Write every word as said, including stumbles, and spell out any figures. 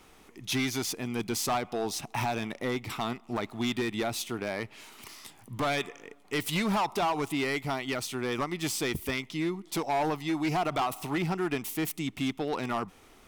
Jesus and the disciples had an egg hunt like we did yesterday. But if you helped out with the egg hunt yesterday, let me just say thank you to all of you. We had about three hundred fifty people in our